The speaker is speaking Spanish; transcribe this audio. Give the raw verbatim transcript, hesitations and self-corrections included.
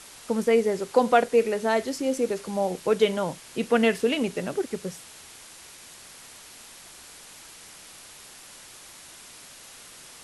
¿cómo se dice eso? Compartirles a ellos y decirles como, oye, no, y poner su límite, ¿no? Porque pues,